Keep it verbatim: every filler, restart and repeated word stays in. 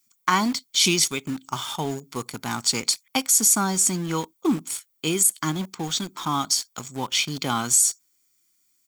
And she's written a whole book about it. Exercising your oomph is an important part of what she does.